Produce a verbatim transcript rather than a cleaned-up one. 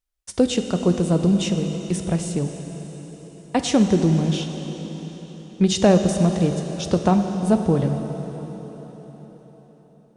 Сточек какой-то задумчивый и спросил: «О чем ты думаешь?» «Мечтаю посмотреть, что там за полем».